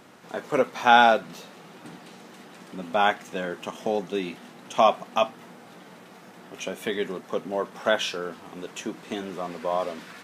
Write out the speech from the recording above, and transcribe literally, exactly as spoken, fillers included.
I put a pad in the back there to hold the top up, which I figured would put more pressure on the two pins on the bottom.